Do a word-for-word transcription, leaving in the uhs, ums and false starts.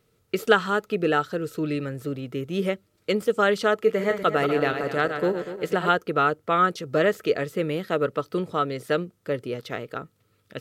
इस्लाहात की बिलाखिर उसूली मंजूरी दे दी है। इन सिफारिशात के तहत कबायली इलाकाजात को इस्लाहात के बाद पाँच बरस के अरसे में खैबर पख्तूनख्वा में ज़म कर दिया जाएगा।